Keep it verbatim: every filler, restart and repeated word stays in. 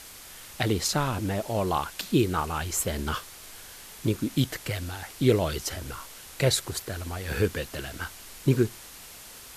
Eli saamme olla kiinalaisena niin kuin itkemään, iloitsemaan, keskustelemaan ja höpötelemään. Niin kuin